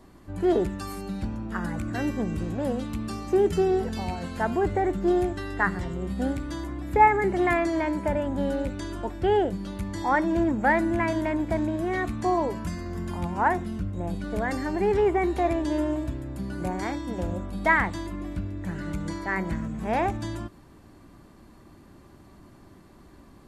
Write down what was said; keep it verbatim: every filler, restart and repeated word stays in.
Kids, आज हम हिंदी में चींटी और कबूतर की कहानी की सेवंथ लाइन लर्न करेंगे। Okay, only one line learn करनी है आपको और नेक्स्ट वन हम रिवीजन करेंगे। Then let's start. कहानी का नाम है